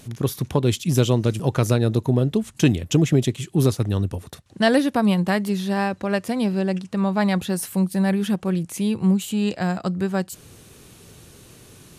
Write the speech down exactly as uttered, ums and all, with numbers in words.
po prostu podejść i zażądać okazania dokumentów, czy nie? Czy musi mieć jakiś uzasadniony powód? Należy pamiętać, że polecenie wylegitymowania przez funkcjonariusza policji musi odbywać